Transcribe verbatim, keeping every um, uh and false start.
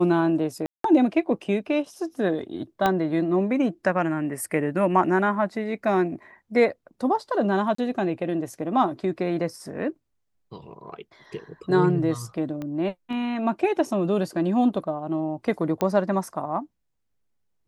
そうなんですよ。まあ、でも結構休憩しつつ行ったんで、ゆのんびり行ったからなんですけれど、まあ、なな、はちじかんで、飛ばしたらなな、はちじかんで行けるんですけど、まあ、休憩です。はい。でも遠ないんですな。けどね。まあ、ケイタさんはどうですか？日本とか、あの、結構旅行されてますか？